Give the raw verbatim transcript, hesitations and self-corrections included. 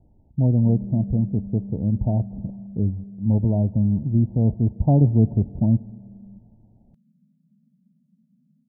More Than Words campaign for Scripts for Impact is mobilizing resources, part of which is points